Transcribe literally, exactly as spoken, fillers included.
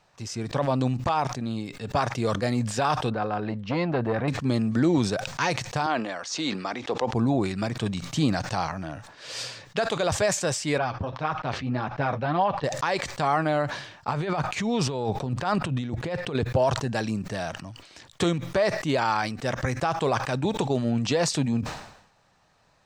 ti si ritrovano un party, party organizzato dalla leggenda del rhythm and blues Ike Turner, sì, il marito, proprio lui, il marito di Tina Turner. Dato che la festa si era protratta fino a tarda notte, Ike Turner aveva chiuso con tanto di lucchetto le porte dall'interno. Tom Petty ha interpretato l'accaduto come un gesto di un